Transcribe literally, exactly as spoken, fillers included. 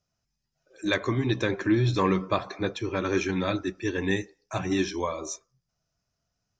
La commune est incluse dans le parc naturel régional des Pyrénées ariégeoises.